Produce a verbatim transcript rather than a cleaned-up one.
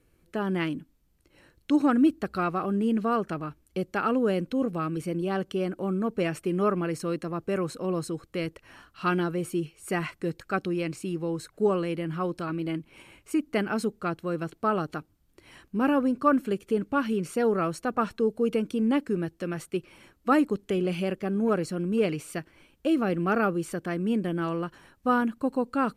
Tää näin. Tuhon mittakaava on niin valtava, että alueen turvaamisen jälkeen on nopeasti normalisoitava perusolosuhteet, hanavesi, sähköt, katujen siivous, kuolleiden hautaaminen. Sitten asukkaat voivat palata. Marauin konfliktin pahin seuraus tapahtuu kuitenkin näkymättömästi vaikutteille herkän nuorison mielissä, ei vain Marauissa tai Mindanaolla, vaan koko Kaakkois-